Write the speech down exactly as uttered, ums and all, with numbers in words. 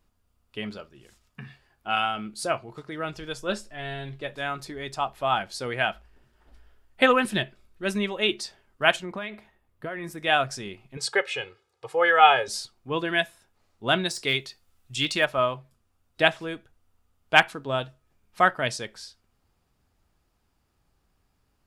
games of the year. Um, so we'll quickly run through this list and get down to a top five. So we have Halo Infinite, Resident Evil eight, Ratchet and Clank, Guardians of the Galaxy, Inscription, Before Your Eyes, Wildermyth, Lemnis Gate, G T F O, Deathloop, Back four Blood, Far Cry six,